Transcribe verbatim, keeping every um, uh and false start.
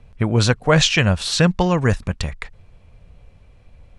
It was a question of simple arithmetic.